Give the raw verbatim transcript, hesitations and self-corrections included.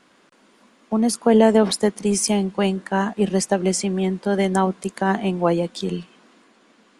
Una escuela de obstetricia en Cuenca y restablecimiento de náutica en Guayaquil.